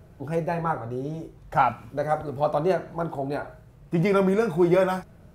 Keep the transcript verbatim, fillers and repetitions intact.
ให้ได้มากกว่านี้ครับนะครับพอตอนนี้มั่นคงเนี่ยจริงๆเรามีเรื่องคุยเยอะนะ